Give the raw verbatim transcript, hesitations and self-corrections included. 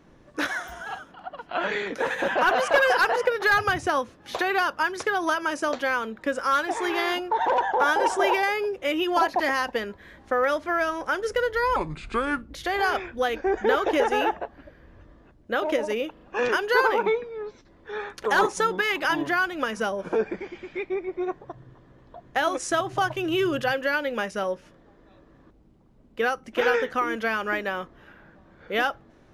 I'm just gonna I'm just gonna drown myself. Straight up. I'm just gonna let myself drown. Cause honestly, gang, honestly, gang, and he watched it happen. For real, for real, I'm just gonna drown. Straight Straight up. Like, no kizzy. No kizzy. I'm drowning. L's so big, I'm drowning myself. L's so fucking huge, I'm drowning myself. Get out get out the car and drown right now. Yep.